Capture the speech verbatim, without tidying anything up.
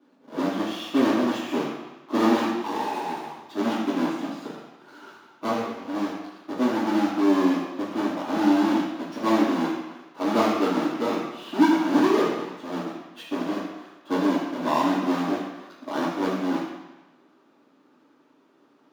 아주 시간을 해보십시오. 그러면 더 재밌게 볼 수 있어요. 아, 어떤 분들은 그, 보통 많이 그 주방을 담당하다 보니까 힘이 많이 들어요. 저는 시켜서 저도 마음이 들고 많이 들고